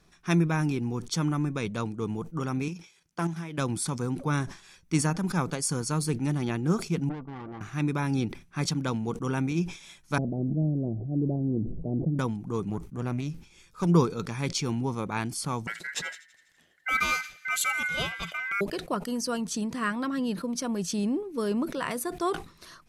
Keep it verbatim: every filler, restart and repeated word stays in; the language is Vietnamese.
hai mươi ba nghìn một trăm năm mươi bảy đồng đổi một đô la Mỹ, tăng hai đồng so với hôm qua. Tỷ giá tham khảo tại Sở Giao dịch Ngân hàng Nhà nước hiện mua vào là hai mươi ba nghìn hai trăm đồng một đô la Mỹ và bán ra là hai mươi ba nghìn tám trăm đồng đổi một đô la Mỹ, không đổi ở cả hai chiều mua và bán so với. Kết quả kinh doanh chín tháng năm hai nghìn không trăm mười chín với mức lãi rất tốt.